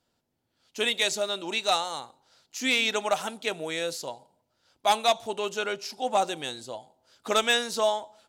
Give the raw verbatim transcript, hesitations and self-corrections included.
주님께서는 우리가 주의 이름으로 함께 모여서 빵과 포도주를 주고받으면서, 그러면서